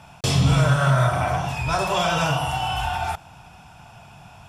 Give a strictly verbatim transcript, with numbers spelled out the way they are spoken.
Merhaba.